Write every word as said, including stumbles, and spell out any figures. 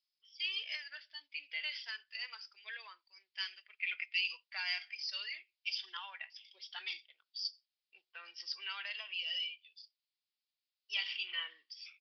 Sí, es bastante interesante, además, cómo lo van contando, porque lo que te digo, cada episodio es una hora, supuestamente, ¿no? Pues, entonces, una hora de la vida de ellos. Y al final,